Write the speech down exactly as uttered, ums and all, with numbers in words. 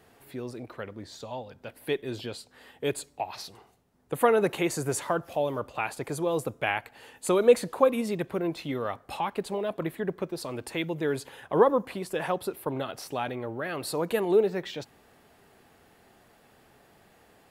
feels incredibly solid. That fit is just, it's awesome. The front of the case is this hard polymer plastic as well as the back, so it makes it quite easy to put into your uh, pockets and whatnot, but if you're to put this on the table, there's a rubber piece that helps it from not sliding around. So again, Lunatics just